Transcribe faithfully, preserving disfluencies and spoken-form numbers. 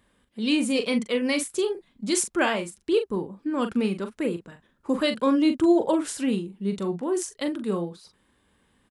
Lizzie and Ernestine despised people not made of paper, who had only two or three little boys and girls.